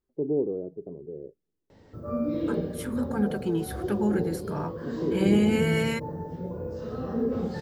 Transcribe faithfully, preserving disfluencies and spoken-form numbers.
フットボールをやってたので。あ、小学校の時にソフトボールですか。へえ。